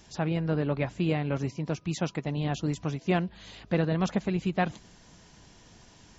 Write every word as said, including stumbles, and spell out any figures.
sabiendo de lo que hacía en los distintos pisos que tenía a su disposición, pero tenemos que felicitar